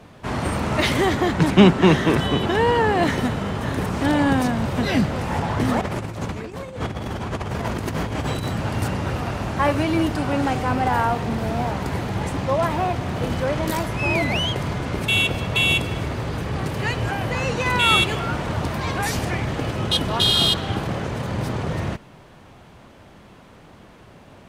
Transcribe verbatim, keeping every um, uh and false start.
I really need to bring my camera out more. Go ahead, enjoy the nice weather. Good to see you! You...